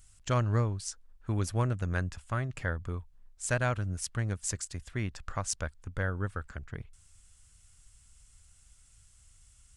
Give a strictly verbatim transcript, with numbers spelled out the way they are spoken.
John Rose, who was one of the men to find Caribou, set out in the spring of sixty-three to prospect the Bear River country.